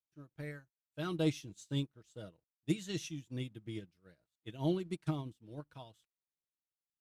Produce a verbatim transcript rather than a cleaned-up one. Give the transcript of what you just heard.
repair, foundations sink or settle. These issues need to be addressed. It only becomes more costly